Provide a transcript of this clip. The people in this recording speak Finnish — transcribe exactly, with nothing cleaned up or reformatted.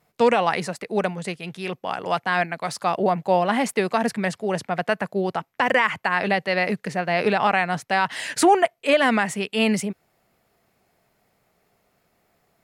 todella isosti uuden musiikin kilpailua täynnä, koska U M K lähestyy kahdeskymmeneskuudes päivä tätä kuuta, pärähtää Yle T V ykköseltä ja Yle Areenasta ja sun elämäsi ensin.